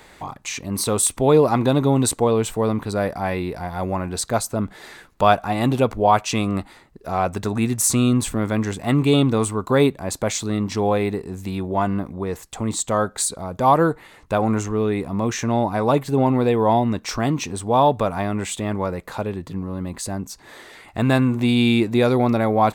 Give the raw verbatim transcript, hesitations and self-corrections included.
watch. And so spoil I'm going to go into spoilers for them because I, I, I want to discuss them. But I ended up watching uh, the deleted scenes from Avengers Endgame. Those were great. I especially enjoyed the one with Tony Stark's uh, daughter. That one was really emotional. I liked the one where they were all in the trench as well, but I understand why they cut it. It didn't really make sense. And then the the other one that I watched